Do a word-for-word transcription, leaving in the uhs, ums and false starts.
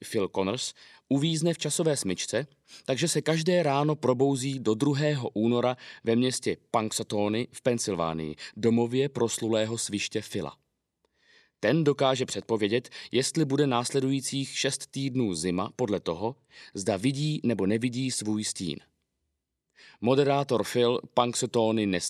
Phil Connors, uvízne v časové smyčce, takže se každé ráno probouzí do druhého února ve městě Punxsutawney v Pensylvánii, domově proslulého sviště Phila. Ten dokáže předpovědět, jestli bude následujících šest týdnů zima podle toho, zda vidí nebo nevidí svůj stín. Moderátor Phil Punxsutawney nesní.